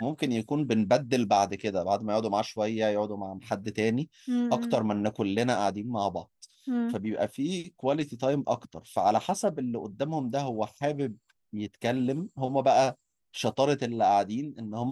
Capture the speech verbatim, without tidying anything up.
ممكن يكون بنبدل بعد كده، بعد ما يقعدوا معاه شوية يقعدوا مع حد تاني، امم أكتر من إن كلنا قاعدين مع بعض. امم فبيبقى فيه كواليتي تايم أكتر. فعلى حسب اللي قدامهم ده هو حابب يتكلم، هما بقى شطارة اللي قاعدين إن هم